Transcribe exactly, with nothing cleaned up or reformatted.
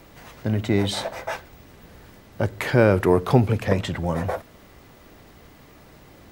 than it is a curved or a complicated one.